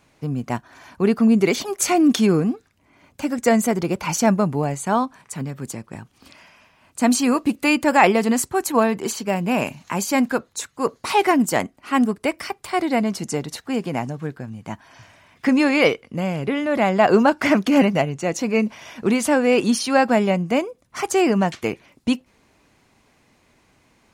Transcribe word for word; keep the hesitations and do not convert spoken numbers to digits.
입니다. 우리 국민들의 힘찬 기운 태극전사들에게 다시 한번 모아서 전해보자고요. 잠시 후 빅데이터가 알려주는 스포츠 월드 시간에 아시안컵 축구 팔 강전 한국 대 카타르라는 주제로 축구 얘기 나눠볼 겁니다. 금요일 네 룰루랄라 음악과 함께하는 날이죠. 최근 우리 사회의 이슈와 관련된 화제의 음악들 빅